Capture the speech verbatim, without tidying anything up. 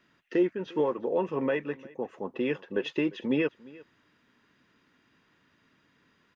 Tevens worden we onvermijdelijk geconfronteerd met steeds meer